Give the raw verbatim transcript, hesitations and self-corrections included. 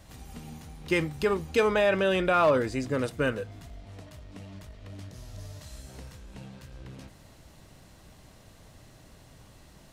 Give, give, give a man a million dollars, he's gonna spend it.